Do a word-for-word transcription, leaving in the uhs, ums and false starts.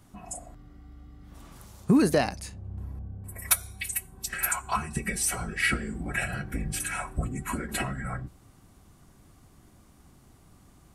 Who is that? I think it's time to show you what happens when you put a target on